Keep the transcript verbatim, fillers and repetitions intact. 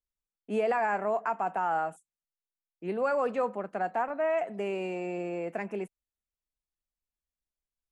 y él agarró a patadas. Y luego yo, por tratar de, de tranquilizar